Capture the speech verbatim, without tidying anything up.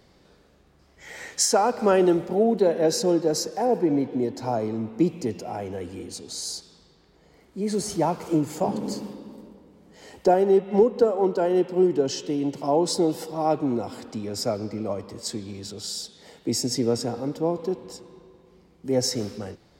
Sag meinem Bruder, er soll das Erbe mit mir teilen, bittet einer Jesus. Jesus jagt ihn fort. Deine Mutter und deine Brüder stehen draußen und fragen nach dir, sagen die Leute zu Jesus. Wissen Sie, was er antwortet? Wer sind meine?